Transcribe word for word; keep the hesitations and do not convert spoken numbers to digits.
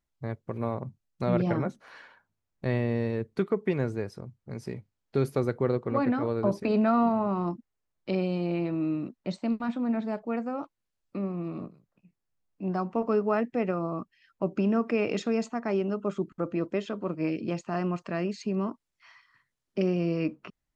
eh, por no, no abarcar Ya. más. Eh, ¿tú qué opinas de eso en sí? ¿Tú estás de acuerdo con lo que acabo Bueno, de decir? opino, em, estoy más o menos de acuerdo, mm, da un poco igual, pero opino que eso ya está cayendo por su propio peso, porque ya está demostradísimo, eh,